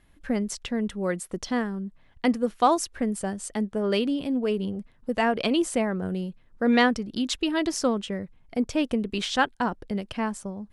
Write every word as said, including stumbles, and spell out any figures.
Prince turned towards the town, and the false princess and the lady-in-waiting, without any ceremony, were mounted each behind a soldier and taken to be shut up in a castle.